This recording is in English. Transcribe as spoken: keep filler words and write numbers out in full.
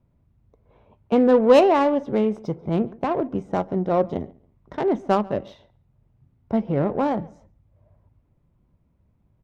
In the way I was raised to think, that would be self-indulgent, kind of selfish. But here it was.